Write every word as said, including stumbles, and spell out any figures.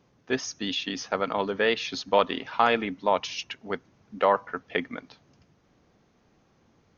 This species have an olivaceous body highly blotched with darker pigment.